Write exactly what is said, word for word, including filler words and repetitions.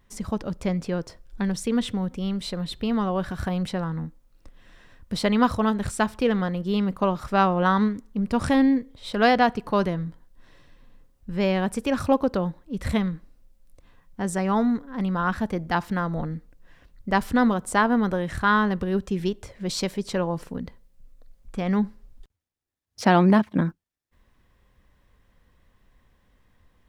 שיחות אותנטיות על נושאים משמעותיים שמשפיעים על אורך החיים שלנו. בשנים האחרונות נחשפתי למנהיגים מכל רחבי העולם עם תוכן שלא ידעתי קודם, ורציתי לחלוק אותו איתכם. אז היום אני מארחת את דפנה המון. דפנה מרצה ומדריכה לבריאות טבעית ושפית של raw food. תהנו. שלום דפנה.